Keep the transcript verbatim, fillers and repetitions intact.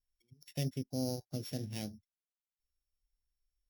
Some people also have